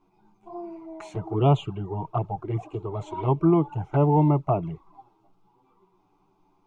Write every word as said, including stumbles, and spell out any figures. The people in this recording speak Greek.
Ξεκουράσου λίγο, αποκρίθηκε το Βασιλόπουλο, και φεύγομε πάλι.